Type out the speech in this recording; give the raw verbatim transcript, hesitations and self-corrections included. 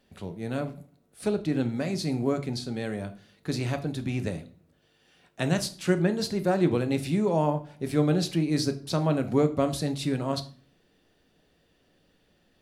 You know, Philip did amazing work in Samaria because he happened to be there. And that's tremendously valuable. And if you are, if your ministry is that someone at work bumps into you and asks,